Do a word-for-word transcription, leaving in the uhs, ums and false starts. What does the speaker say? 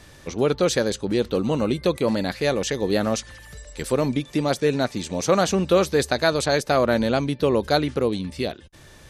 En los huertos se ha descubierto el monolito que homenajea a los segovianos que fueron víctimas del nazismo. Son asuntos destacados a esta hora en el ámbito local y provincial.